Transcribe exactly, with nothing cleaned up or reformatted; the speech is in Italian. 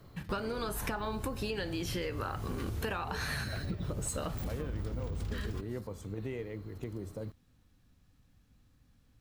Quando uno scava un pochino diceva, però non lo so. Ma io lo riconosco, io posso vedere che questa